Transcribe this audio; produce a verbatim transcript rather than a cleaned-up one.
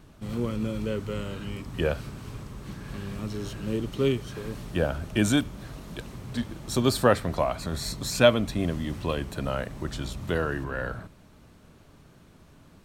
It wasn't nothing that bad. I mean, yeah. I, mean, I just made a play. So. Yeah. Is it? So this freshman class, there's seventeen of you played tonight, which is very rare.